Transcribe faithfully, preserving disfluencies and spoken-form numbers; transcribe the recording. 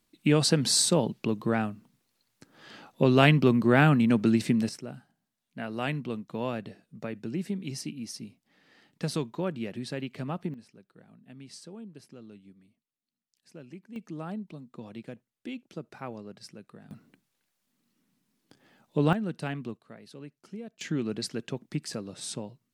I osem sol blug graun. O line blung graun I no belief him nisla. Na line blung God by belief him isi isi. Tas o God yet who said he come up him nisla graun. And me so him nisla lo yumi. Isla lig lig line blung God. He got big pla power lo disla graun. O line lo time blo Christ. O li clear true lo disla tok pixel lo sol.